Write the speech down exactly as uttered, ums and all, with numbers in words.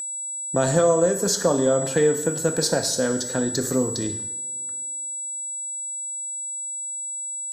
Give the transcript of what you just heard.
Mae heolydd ysgolion rheilffyrdd a busnesau wedi cael eu difrodi.